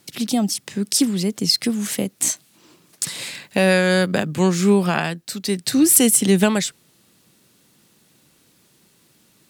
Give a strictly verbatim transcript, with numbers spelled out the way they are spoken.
expliquer un petit peu qui vous êtes et ce que vous faites. Euh, bah, bonjour à toutes et tous, Cécile Evin. Moi, je